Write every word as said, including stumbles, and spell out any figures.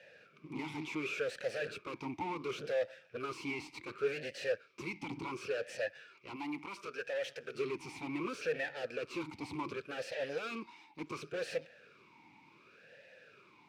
Я хочу еще сказать по этому поводу, что у нас есть, как вы видите, Twitter-трансляция. И она не просто для того, чтобы делиться своими мыслями, а для тех, кто смотрит нас онлайн, это способ